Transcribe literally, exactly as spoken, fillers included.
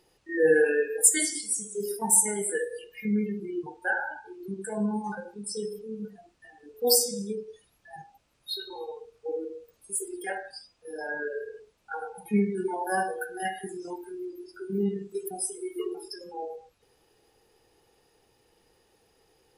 la spécificité française du cumul des mandats, et donc comment comptiez-vous euh, concilier, euh, selon si c'est le cas, euh, un cumul de mandats, donc maire, président de commune, commune, des conseillers départementaux.